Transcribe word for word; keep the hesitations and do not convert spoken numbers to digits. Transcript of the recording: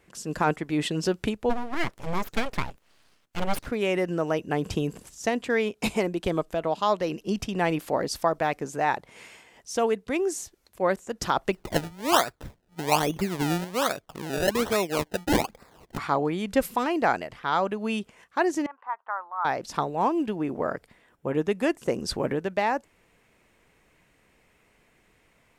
and contributions of people who work in this country. And it was created in the late nineteenth century, and it became a federal holiday in eighteen ninety-four, as far back as that. So it brings forth the topic of work. Why do we work? What is our work about? How are you defined on it? How do we? How does it impact our lives? How long do we work? What are the good things? What are the bad things?